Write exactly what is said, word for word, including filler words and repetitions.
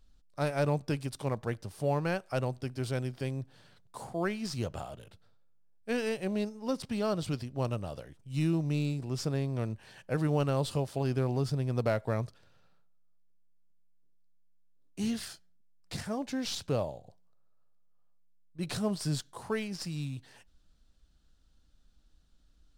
I, I don't think it's going to break the format. I don't think there's anything crazy about it. I, I mean, let's be honest with one another. You, me, listening, and everyone else, hopefully they're listening in the background. If Counterspell becomes this crazy